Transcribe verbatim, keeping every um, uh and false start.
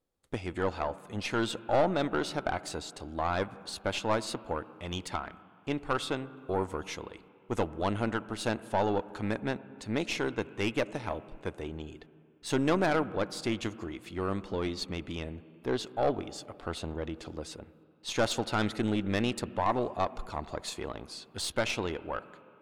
Behavioral Health ensures all members have access to live, specialized support anytime, in person or virtually, with a one hundred percent follow-up commitment to make sure that they get the help that they need. So no matter what stage of grief your employees may be in, there's always a person ready to listen. Stressful times can lead many to bottle up complex feelings, especially at work.